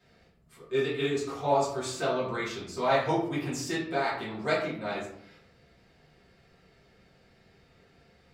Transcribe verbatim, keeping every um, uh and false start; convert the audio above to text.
It, it is cause for celebration. So I hope we can sit back and recognize